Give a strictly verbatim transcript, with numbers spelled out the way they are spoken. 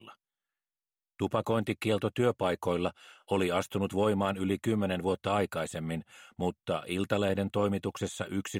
Tupakointikielto työpaikoilla oli astunut voimaan yli kymmenen vuotta aikaisemmin, mutta Iltalehden toimituksessa yksilö